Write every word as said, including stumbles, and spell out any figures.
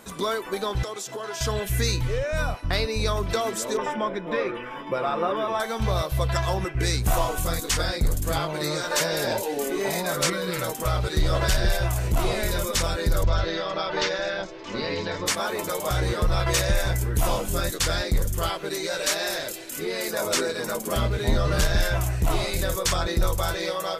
Blunt, we gon' throw the squirter, show him feet. Yeah. Ain't he on dope, still smoking dick. But I love her like a motherfucker on the beat. Four finger banger, property on the ass. You ain't never really no property on the ass. You ain't never body nobody on our behalf. You ain't never body nobody on our behalf. Four finger banger, property of the ass. You ain't never really no property on the ass. You ain't never body nobody on our